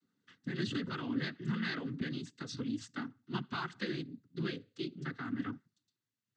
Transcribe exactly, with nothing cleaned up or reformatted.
Nelle sue parole, non era un pianista solista, ma parte dei duetti da camera.